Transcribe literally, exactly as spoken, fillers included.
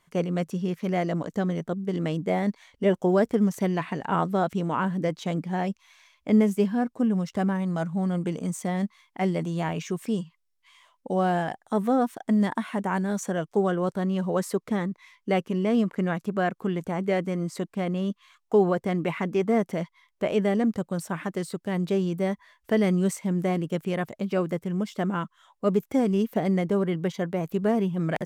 كلمته خلال مؤتمر طب الميدان للقوات المسلحة الأعضاء في معاهدة شنغهاي إن ازدهار كل مجتمع مرهون بالإنسان الذي يعيش فيه. وأضاف أن أحد عناصر القوى الوطنية هو السكان، لكن لا يمكن اعتبار كل تعداد سكاني قوة بحد ذاته، فإذا لم تكن صحة السكان جيدة فلن يسهم ذلك في رفع جودة المجتمع، وبالتالي فإن دور البشر باعتبارهم رأس